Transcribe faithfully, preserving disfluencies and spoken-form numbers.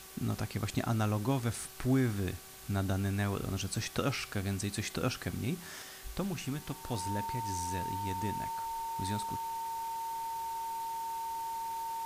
no takie właśnie analogowe wpływy na dany neuron, że coś troszkę więcej, coś troszkę mniej, to musimy to pozlepiać z zer i jedynek. W związku